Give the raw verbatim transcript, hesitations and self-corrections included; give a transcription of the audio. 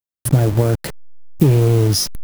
my work is